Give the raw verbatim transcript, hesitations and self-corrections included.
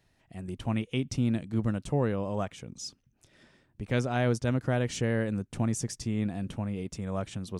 and the twenty eighteen gubernatorial elections. Because Iowa's Democratic share in the twenty sixteen and twenty eighteen elections was